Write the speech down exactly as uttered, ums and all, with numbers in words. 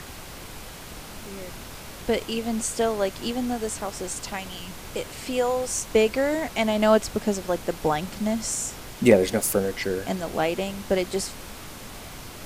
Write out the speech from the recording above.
Weird. But even still, like, even though this house is tiny, it feels bigger, and I know it's because of, like, the blankness. Yeah, there's no furniture. And the lighting, but it just